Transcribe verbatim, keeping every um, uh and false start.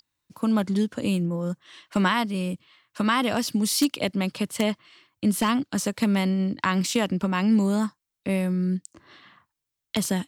kun måtte lyde på en måde. For mig er det, for mig er det også musik, at man kan tage en sang, og så kan man arrangere den på mange måder. Øhm, altså,